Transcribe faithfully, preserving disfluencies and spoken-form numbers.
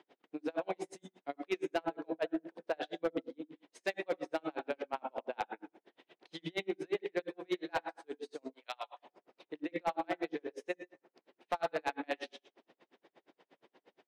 Nous avons ici un président de compagnie de courtage immobilier s'improvisant dans le logement abordable, qui vient nous dire qu'il a trouvé la solution miracle. Il déclare même, et je le cite, faire de la magie.